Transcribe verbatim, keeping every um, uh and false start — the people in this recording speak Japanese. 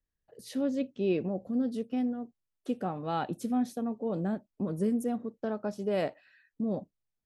正直もうこの受験の期間は一番下の子なもう全然ほったらかしで、も